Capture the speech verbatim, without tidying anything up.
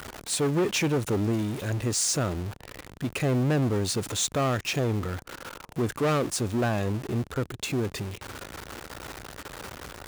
Sir Richard of the Lee and his son became members of the Star Chamber with grants of land in perpetuity.